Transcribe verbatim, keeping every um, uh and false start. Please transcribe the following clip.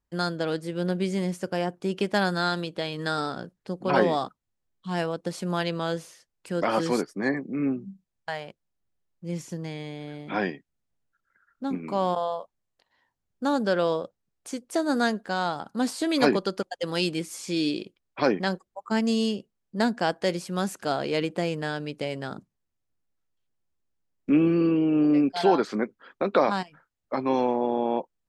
なんだろう、自分のビジネスとかやっていけたらな、みたいなとこはい。ろは、はい、私もあります。共ああ、通し、そうですね。うん。はい、ですね。はい。なんうん。か、なんだろう、ちっちゃななんか、まあ趣味のはい。こととかでもいいですし、はい。なんか他になんかあったりしますか？やりたいな、みたいな。うこれーん、から。そうですね。なんか、はい。あのー